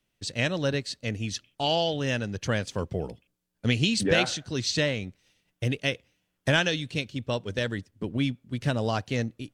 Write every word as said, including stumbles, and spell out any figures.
his analytics, and he's all in in the transfer portal. I mean, he's yeah. basically saying, and and I know you can't keep up with everything, but we we kind of lock in.